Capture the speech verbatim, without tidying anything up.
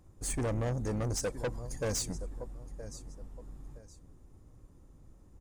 reçut la mort des mains de sa propre création.